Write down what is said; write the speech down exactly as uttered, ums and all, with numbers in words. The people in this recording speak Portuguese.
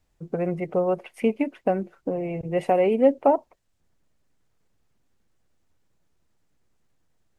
Podemos ir para outro sítio, portanto, e deixar a ilha de parte.